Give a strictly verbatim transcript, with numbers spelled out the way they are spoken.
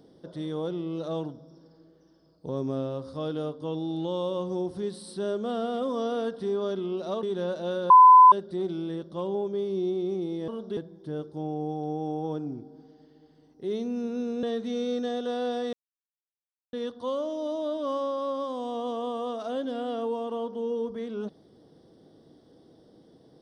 والأرض وما خلق الله في السماوات والأرض لآيات لقوم يتقون إن الذين لا لقاءنا ورضوا بالحق